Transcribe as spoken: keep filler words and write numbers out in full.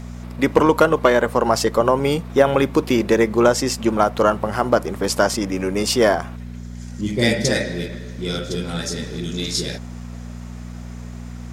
Diperlukan upaya reformasi ekonomi yang meliputi deregulasi sejumlah aturan penghambat investasi di Indonesia. You can check with your journalist in Indonesia.